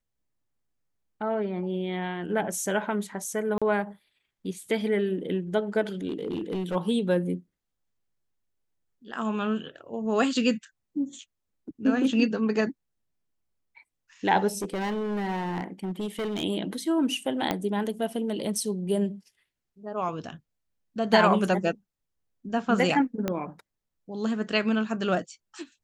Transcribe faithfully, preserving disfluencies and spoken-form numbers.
اه يعني آه، لا الصراحة مش حاسة اللي هو يستاهل ال- الضجة ال- ال- الرهيبة دي. لا هو ملوش- هو وحش جدا. ده وحش جدا بجد. لا بس كمان آه، كان في فيلم ايه، بصي هو مش فيلم قديم، عندك بقى فيلم الإنس والجن ده رعب ده. ده ده بتاع رعب ده عيسى. بجد. ده ده فظيع. كان رعب. والله بترعب منه لحد دلوقتي.